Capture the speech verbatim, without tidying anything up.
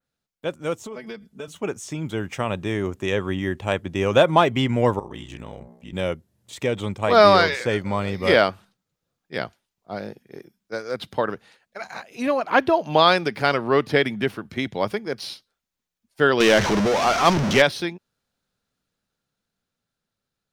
That, that's what, like that, that's what it seems they're trying to do with the every year type of deal. That might be more of a regional, you know, scheduling type well, deal, I, save money. But yeah, yeah, I that, that's part of it. And I, you know what? I don't mind the kind of rotating different people. I think that's fairly equitable. I, I'm guessing